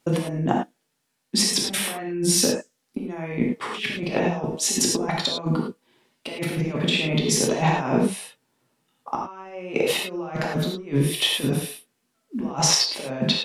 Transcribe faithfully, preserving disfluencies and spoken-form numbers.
than since my friends, you know, pushed me to get help, since Black Dog gave me the opportunities that they have, I feel like I've lived for the last third